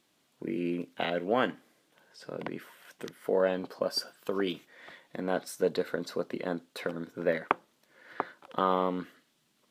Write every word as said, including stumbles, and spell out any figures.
we add one. So it would be four n plus three. And that's the difference with the nth term there. Um,